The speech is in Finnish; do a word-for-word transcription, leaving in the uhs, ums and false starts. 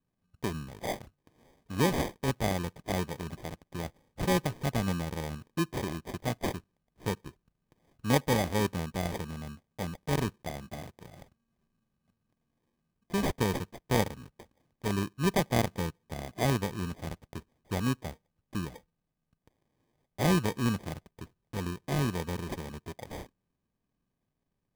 tunnelta. Jos epäilet aivoinfarktia, soita hätänumeroon yksi yksi kaksi heti. Nopea hoitoon pääseminen on erittäin tärkeää. Keskeiset termit, eli mitä tarkoittaa aivoinfarkti ja mitä tie. Aivoinfarkti eli aivoverisuonitukos.